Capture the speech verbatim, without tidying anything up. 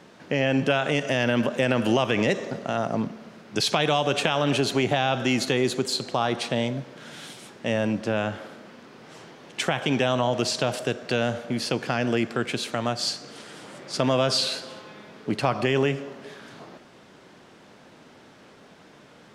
And, uh, and, I'm, and I'm loving it. Um, despite all the challenges we have these days with supply chain and uh, tracking down all the stuff that uh, you so kindly purchased from us. Some of us, we talk daily.